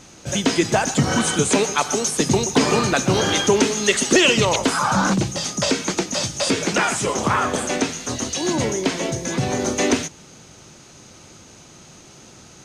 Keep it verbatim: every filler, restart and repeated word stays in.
Vivieta, tu pousses le son à fond, c'est bon que ton adon et ton expérience. C'est la nation rap.